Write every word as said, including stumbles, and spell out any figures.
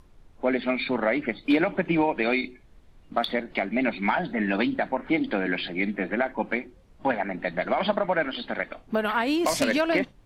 cuáles son sus raíces. Y el objetivo de hoy va a ser que al menos más del noventa por ciento de los oyentes de la COPE puedan entender. Vamos a proponernos este reto. Bueno, ahí si yo lo...